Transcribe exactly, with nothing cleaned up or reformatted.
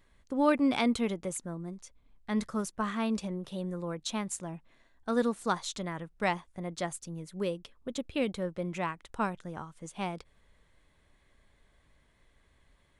The warden entered at this moment, and close behind him came the Lord Chancellor, a little flushed and out of breath, and adjusting his wig, which appeared to have been dragged partly off his head.